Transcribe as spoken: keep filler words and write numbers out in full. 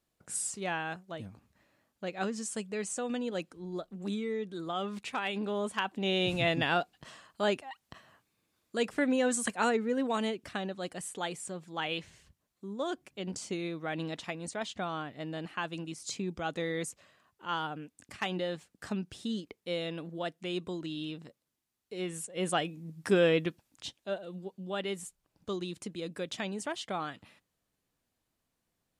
Yeah, like, yeah. like I was just like, there's so many like l- weird love triangles happening, and uh, like, like for me, I was just like, oh, I really wanted kind of like a slice of life look into running a Chinese restaurant, and then having these two brothers um, kind of compete in what they believe is is like good, uh, w- what is believed to be a good Chinese restaurant.